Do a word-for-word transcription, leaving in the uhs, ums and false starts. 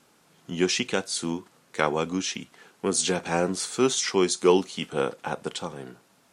Yoshikatsu Kawaguchi was Japan's first-choice goalkeeper at the time.